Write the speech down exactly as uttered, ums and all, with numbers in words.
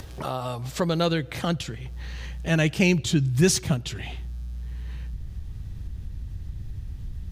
uh, from another country, and I came to this country.